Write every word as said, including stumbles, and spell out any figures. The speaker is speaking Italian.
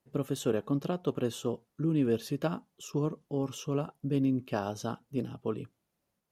È professore a contratto presso l'Università Suor Orsola Benincasa di Napoli.